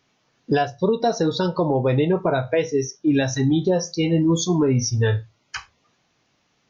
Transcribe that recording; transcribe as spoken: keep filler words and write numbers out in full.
Las frutas se usan como veneno para peces y las semillas tienen uso medicinal.